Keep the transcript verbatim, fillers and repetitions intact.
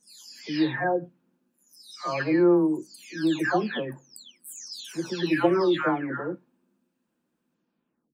you had, uh, when you use the context, this is the general parameter.